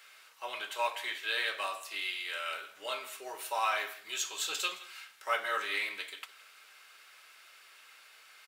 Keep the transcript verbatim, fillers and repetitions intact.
I wanted to talk to you today about the uh, one four five musical system, primarily aimed at guitar.